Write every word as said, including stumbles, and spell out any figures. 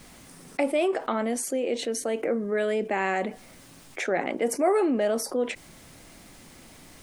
I think, honestly, it's just, like, a really bad trend. It's more of a middle school trend.